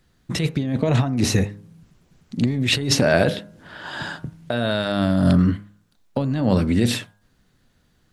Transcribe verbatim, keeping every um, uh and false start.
Tek bir yemek var, hangisi? Gibi bir şeyse eğer, eee, o ne olabilir?